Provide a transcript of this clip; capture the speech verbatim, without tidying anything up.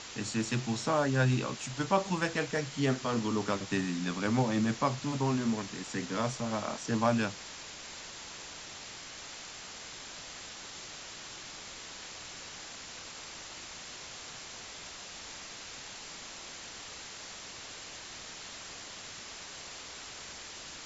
Et c'est c'est pour ça, il y a, il y a- tu peux pas trouver quelqu'un qui aime pas le vélo quand t'es- il est vraiment aimé partout dans le monde. Et c'est grâce à, à ses valeurs.